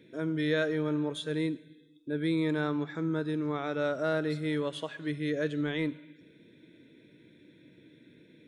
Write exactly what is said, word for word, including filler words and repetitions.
الأنبياء والمرسلين نبينا محمد وعلى آله وصحبه أجمعين.